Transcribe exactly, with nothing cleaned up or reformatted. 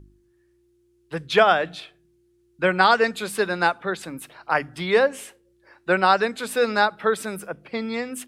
the judge, they're not interested in that person's ideas. They're not interested in that person's opinions.